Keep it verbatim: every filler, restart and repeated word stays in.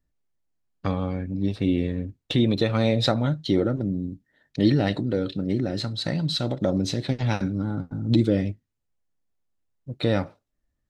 Ờ, vậy thì khi mà chơi hoa xong á, chiều đó mình nghỉ lại cũng được, mình nghỉ lại xong sáng hôm sau bắt đầu mình sẽ khởi hành ờ, đi về, ok không?